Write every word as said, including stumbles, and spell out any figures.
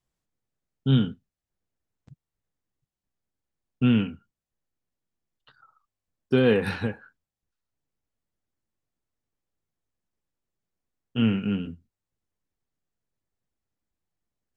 嗯嗯，对，嗯嗯